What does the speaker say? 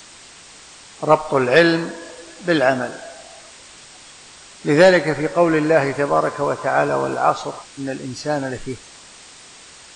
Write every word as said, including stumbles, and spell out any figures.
ربط العلم بالعمل. لذلك في قول الله تبارك وتعالى والعصر إن الإنسان لفي